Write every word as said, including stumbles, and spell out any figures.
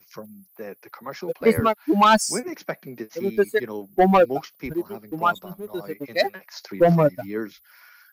from the, the commercial players, we're expecting to see, you know, most people having broadband now in the next three to five years.